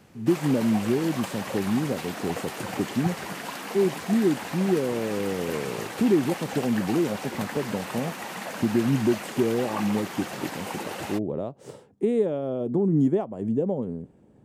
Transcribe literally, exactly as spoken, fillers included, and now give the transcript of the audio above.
dédynamisé du centre-ville avec euh, sa petite copine. Et puis, et puis euh, tous les jours, quand il rentre du boulot, il rencontre un pote d'enfance qui est devenu boxeur, à moitié truc, on ne sait pas trop, voilà. Et euh, dont l'univers, bah, évidemment, euh,